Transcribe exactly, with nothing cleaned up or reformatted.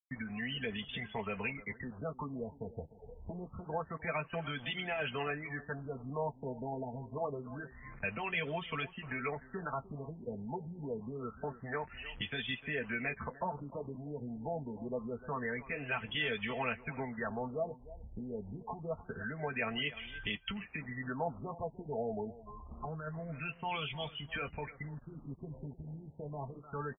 De nuit, la victime sans abri était bien connue en fait. Une très grosse opération de déminage dans la nuit de samedi à dimanche dans la région. Elle a eu lieu dans l'Hérault sur le site de l'ancienne raffinerie mobile de Frontignan. Il s'agissait de mettre hors d'état de nuire une bombe de l'aviation américaine larguée durant la Seconde Guerre mondiale et découverte le mois dernier. Et tout s'est visiblement bien passé dans Rambouillet. En amont, deux cents logements situés à proximité et quelques communes s'amarrent sur le